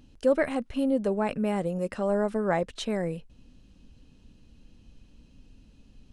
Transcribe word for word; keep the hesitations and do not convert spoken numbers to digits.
Gilbert had painted the white matting the color of a ripe cherry.